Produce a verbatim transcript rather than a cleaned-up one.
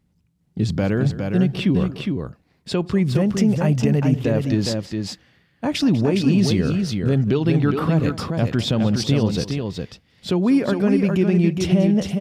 is better, is better than a cure. Than a cure. So preventing, so preventing identity, identity theft, theft is, is actually way, actually easier, way easier than building, than your, building credit your credit after someone, after steals, someone it. steals it. So we so are going to be giving you ten